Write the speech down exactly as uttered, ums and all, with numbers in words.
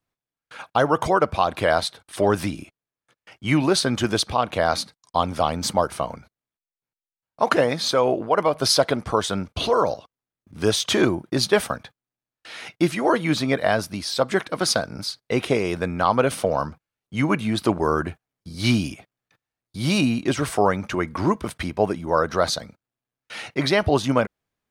I record a podcast for thee. You listen to this podcast on thine smartphone. Okay, so what about the second person plural? This too is different. If you are using it as the subject of a sentence, aka the nominative form, you would use the word ye. Ye is referring to a group of people that you are addressing. Examples you might